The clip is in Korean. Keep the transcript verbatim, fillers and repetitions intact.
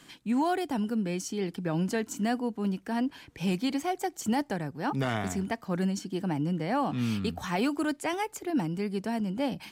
유월에 담근 매실 이렇게 명절 지나고 보니까 한 백 일이 살짝 지났더라고요. 네. 지금 딱 거르는 시기가 맞는데요. 음. 이 과육으로 장아찌를 만들기도 하는데